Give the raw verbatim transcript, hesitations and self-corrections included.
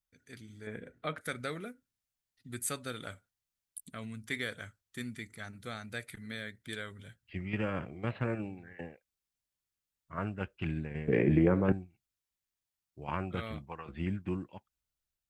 ال- اكتر دولة بتصدر القهوة او منتجة القهوة، تنتج عندها عندها كمية كبيرة ولا. كبيرة مثلا. آه، عندك ال- اليمن، وعندك اه. البرازيل، دول